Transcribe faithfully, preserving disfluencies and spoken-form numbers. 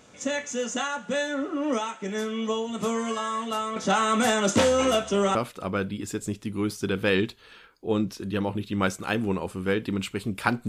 Texas, I've been rocking and rolling for a long, long time and I still love to rock. Aber die ist jetzt nicht die größte der Welt und die haben auch nicht die meisten Einwohner auf der Welt. Dementsprechend kannten